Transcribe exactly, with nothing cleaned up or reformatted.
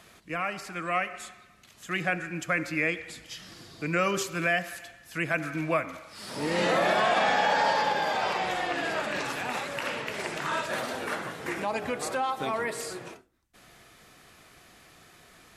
The ayes to the right, three hundred twenty-eight. The noes to the left, three hundred one. Not a good start, Thank Morris. You.